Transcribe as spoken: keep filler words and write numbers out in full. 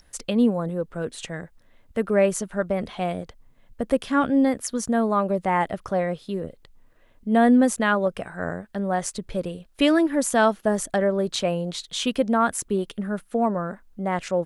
anyone who approached her, the grace of her bent head, but the countenance was no longer that of Clara Hewitt. None must now look at her, unless to pity. Feeling herself thus utterly changed, she could not speak in her former natural